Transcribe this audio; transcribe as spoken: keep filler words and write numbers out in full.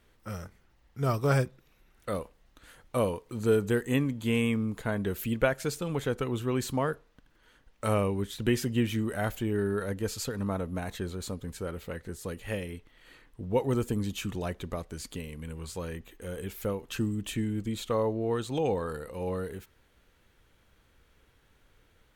Uh, no, go ahead. Oh, oh, the their in-game kind of feedback system, which I thought was really smart. Uh, which basically gives you, after your, I guess, a certain amount of matches or something to that effect, it's like, hey, what were the things that you liked about this game? And it was like, uh, it felt true to the Star Wars lore, or if